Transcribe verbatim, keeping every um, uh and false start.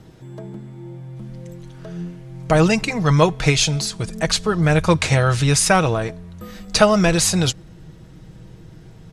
By linking remote patients with expert medical care via satellite, telemedicine is